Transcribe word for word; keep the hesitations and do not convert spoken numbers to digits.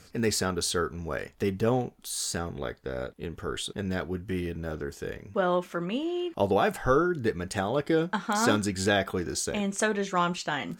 and they sound a certain way. They don't sound like that in person, and that would be another thing. Well, for me... Although I've heard that Metallica uh-huh. sounds exactly the same. And so does Rammstein.